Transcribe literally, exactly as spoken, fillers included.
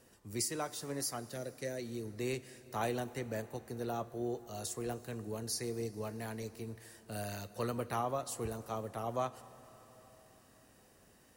විසි ලක්ෂ වෙනි සංචාරකයා ඊයේ උදේ තායිලන්තයේ බැංකොක් ඉඳලා ආපු ශ්‍රී ලංකන් ගුවන් සේවයේ ගුවන් යානයකින් කොළඹට ආවා, ශ්‍රී ලංකාවට ආවා.